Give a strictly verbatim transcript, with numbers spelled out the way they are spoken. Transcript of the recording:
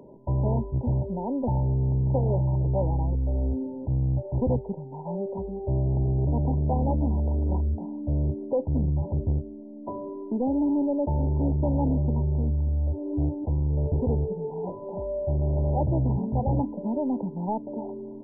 して何度も声をかけて笑い、くるくる回るたび、私とあなたが立ち会って一つになる。いろんなものの境界線が結ばっていく。くるくる回って、わけがわからなくなるまで回って